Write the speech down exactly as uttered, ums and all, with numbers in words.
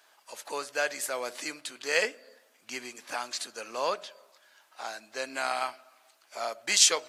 Of course, that is our theme today, giving thanks to the Lord. And then uh, uh, Bishop